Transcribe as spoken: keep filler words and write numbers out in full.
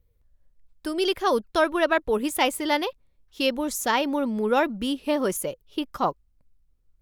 তুমি লিখা উত্তৰবোৰ এবাৰ পঢ়ি চাইছিলানে? সেইবোৰ চাই মোৰ মূৰৰ বিষহে হৈছে। শিক্ষক